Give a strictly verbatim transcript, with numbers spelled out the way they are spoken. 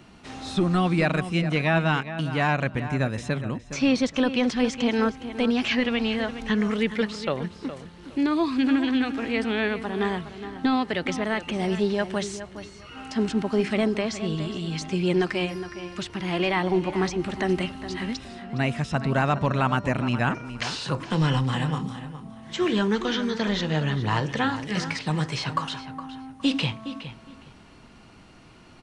Su novia recién llegada y ya arrepentida de serlo. Sí, si es que lo pienso y es que no tenía que haber venido tan horrible. No, no, no, no, no, por Dios, no, no, no, para nada. No, pero que es verdad que David y yo, pues, somos un poco diferentes y, y estoy viendo que, pues, para él era algo un poco más importante, ¿sabes? Una hija saturada por la maternidad. Soc una mala mare, mamà. Júlia, una cosa no té res a veure amb l'altra, és que és la mateixa cosa. I què? I què?